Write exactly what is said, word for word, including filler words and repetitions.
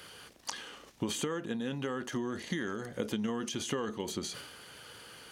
We'll start and end our tour here at the Norwich Historical Society.